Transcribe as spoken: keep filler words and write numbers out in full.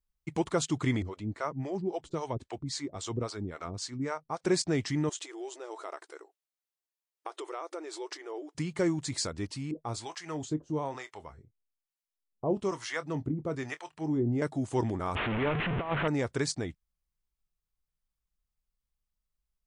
podcastu Krimihodinka môžu obsahovať popisy a zobrazenia násilia a trestnej činnosti rôzneho charakteru. A to vrátane zločinov týkajúcich sa detí a zločinov sexuálnej povahy. Autor v žiadnom prípade nepodporuje nejakú formu násilia či páchania trestnej